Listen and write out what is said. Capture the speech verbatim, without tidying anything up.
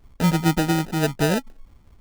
And did you believe he had died?